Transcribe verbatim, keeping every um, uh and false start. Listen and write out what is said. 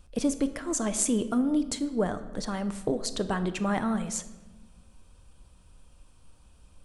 It is because I see only too well that I am forced to bandage my eyes.